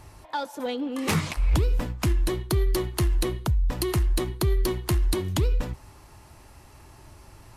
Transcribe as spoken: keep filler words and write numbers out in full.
I'll swing.